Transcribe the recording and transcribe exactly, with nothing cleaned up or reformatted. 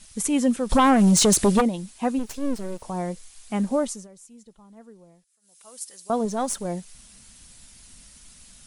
The season for plowing is just beginning. Heavy teams are required, and horses are seized upon everywhere, from the post as well as elsewhere.